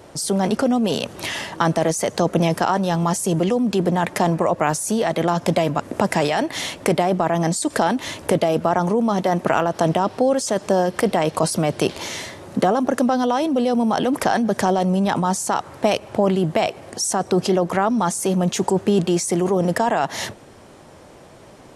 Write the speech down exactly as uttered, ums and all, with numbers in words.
Kelangsungan ekonomi. Antara sektor perniagaan yang masih belum dibenarkan beroperasi adalah kedai pakaian, kedai barangan sukan, kedai barang rumah dan peralatan dapur serta kedai kosmetik. Dalam perkembangan lain, beliau memaklumkan bekalan minyak masak pek polybag satu kilogram masih mencukupi di seluruh negara.